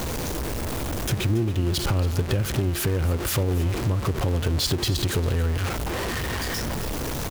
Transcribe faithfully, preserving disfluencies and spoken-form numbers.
The community is part of the Daphne Fairhope Foley Micropolitan Statistical Area.